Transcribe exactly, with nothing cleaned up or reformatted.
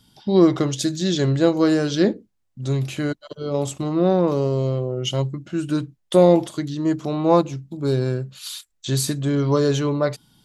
Du coup, euh, comme je t'ai dit, j'aime bien voyager. Donc, euh, en ce moment, euh, j'ai un peu plus de temps, entre guillemets, pour moi. Du coup, ben, j'essaie de voyager au max.